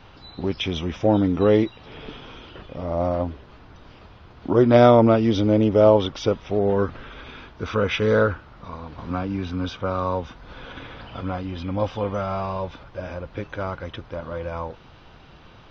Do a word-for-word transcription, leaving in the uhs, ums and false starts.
which is reforming great. Uh, right now I'm not using any valves except for the fresh air. Um, I'm not using this valve. I'm not using the muffler valve. That had a pitcock. I took that right out.